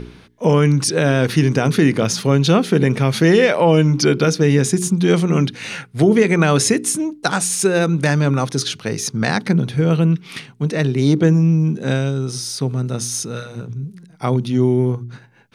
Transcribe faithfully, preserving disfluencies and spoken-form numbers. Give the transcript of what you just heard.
Und äh, vielen Dank für die Gastfreundschaft, für den Kaffee und äh, dass wir hier sitzen dürfen. Und wo wir genau sitzen, das äh, werden wir im Laufe des Gesprächs merken und hören und erleben, äh, so man das äh, Audio